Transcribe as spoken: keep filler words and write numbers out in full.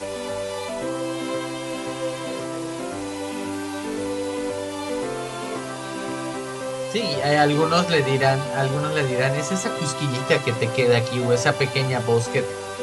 Sí, hay algunos le dirán, algunos le dirán, es esa cosquillita que te queda aquí o esa pequeña voz que